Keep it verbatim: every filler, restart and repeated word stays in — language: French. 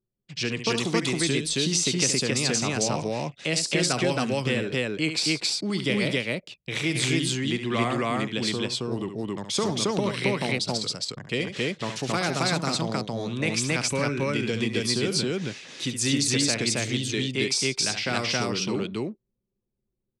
Je n'ai pas, pas trouvé d'études qui s'est questionné à savoir, à savoir est-ce que, est-ce que d'avoir une pelle X, X ou Y, ou y réduit, réduit les douleurs, les douleurs ou les blessures, ou les blessures au dos. Au dos. Donc ça, on n'a pas, pas réponse à ça. À ça okay? Okay? Donc il faut, faut faire attention, attention quand on, on extrapole des données d'études qui disent que ça réduit de X la charge sur le dos.